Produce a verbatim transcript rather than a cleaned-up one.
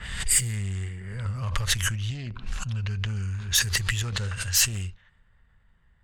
et en particulier de, de cet épisode assez